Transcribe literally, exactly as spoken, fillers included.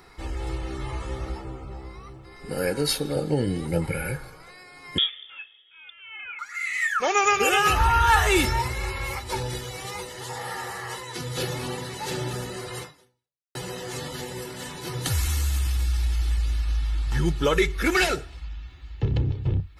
நான் எதை சொன்னாலும் நம்புறேன். You bloody criminal!